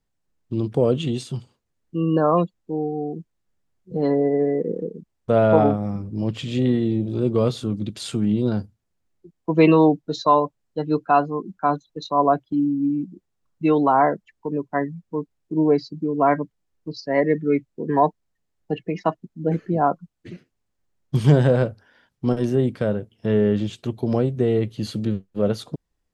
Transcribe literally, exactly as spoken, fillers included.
Não pode isso. Não, tipo, é, Dá bom, um monte de negócio, gripe suína. tô vendo o pessoal, já viu o caso, o caso do pessoal lá que deu larva, tipo, comeu carne de porco crua e subiu larva pro cérebro e ficou, nossa, só de pensar fico tudo arrepiado. Mas aí, cara, é, a gente trocou uma ideia aqui sobre várias coisas.